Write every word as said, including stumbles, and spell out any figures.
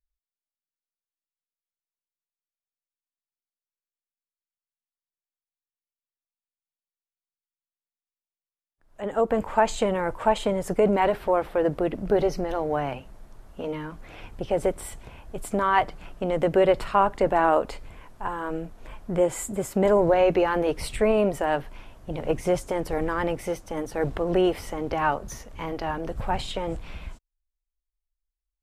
An open question or a question is a good metaphor for the Buddha, Buddha's middle way, you know, because it's it's not, you know, the Buddha talked about um, this this middle way beyond the extremes of, you know, existence or non-existence or beliefs and doubts, and um, the question